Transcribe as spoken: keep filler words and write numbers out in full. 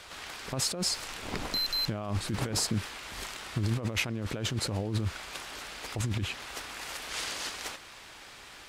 Passt das? Ja, Südwesten. Dann sind wir wahrscheinlich auch gleich schon zu Hause. Hoffentlich.